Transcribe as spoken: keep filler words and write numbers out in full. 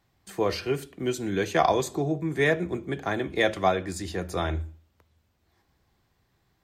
Vorschrift müssen Löcher ausgehoben werden und mit einem Erdwall gesichert sein.